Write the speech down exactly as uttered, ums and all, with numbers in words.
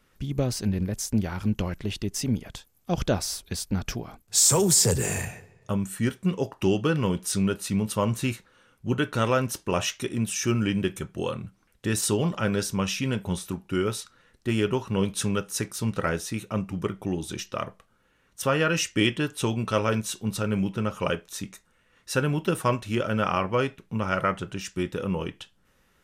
Bibers in den letzten Jahren deutlich dezimiert. Auch das ist Natur. So said it. Am vierten Oktober neunzehnhundertsiebenundzwanzig wurde Karl-Heinz Plaschke in Schönlinde geboren, der Sohn eines Maschinenkonstrukteurs, der jedoch neunzehnhundertsechsunddreißig an Tuberkulose starb. Zwei Jahre später zogen Karl-Heinz und seine Mutter nach Leipzig. Seine Mutter fand hier eine Arbeit und heiratete später erneut.